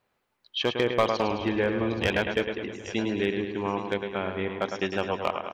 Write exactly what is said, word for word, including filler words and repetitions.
Choquée par son dilemme, elle accepte et signe les documents préparés par ses avocats.